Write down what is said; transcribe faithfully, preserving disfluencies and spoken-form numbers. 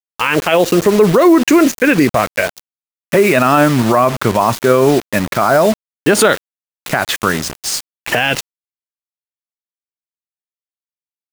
I'm Kyleson from the Road to Infinity podcast. Hey, and I'm Rob Cavasco, and Kyle. Yes, sir. Catchphrases. Catch.